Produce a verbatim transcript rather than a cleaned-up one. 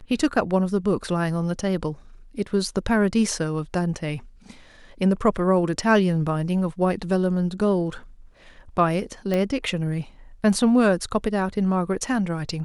He took up one of the books lying on the table. It was the Paradiso of Dante, in the proper old Italian binding of white vellum and gold. By it lay a dictionary, and some words copied out in Margaret's handwriting.